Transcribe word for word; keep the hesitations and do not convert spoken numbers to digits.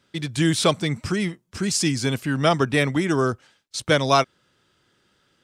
to do something pre preseason. If you remember, Dan Wiederer spent a lot